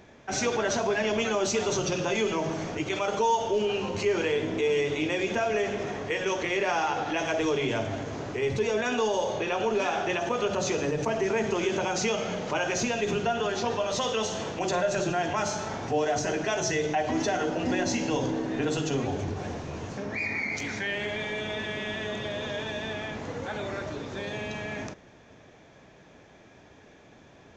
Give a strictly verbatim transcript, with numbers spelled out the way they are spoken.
Nació por allá por el año mil novecientos ochenta y uno y que marcó un quiebre eh, inevitable en lo que era la categoría. Eh, estoy hablando de la murga de las cuatro estaciones, de Falta y Resto y esta canción, para que sigan disfrutando del show con nosotros. Muchas gracias una vez más por acercarse a escuchar un pedacito de los ocho de Monstruo.